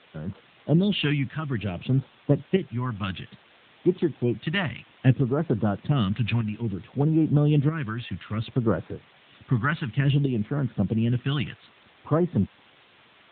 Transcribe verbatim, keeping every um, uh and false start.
and they'll show you coverage options that fit your budget. Get your quote today at Progressive dot com to join the over twenty-eight million drivers who trust Progressive. Progressive Casualty Insurance Company and Affiliates. Price and